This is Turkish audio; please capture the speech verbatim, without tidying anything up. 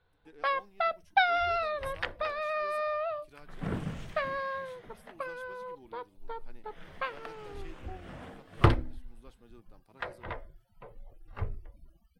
on yedi buçuk uzlaşmacı gibi oluyoruz burada. Hani gerçekten şey değil. Uzlaşmacılıktan para kazanıyor.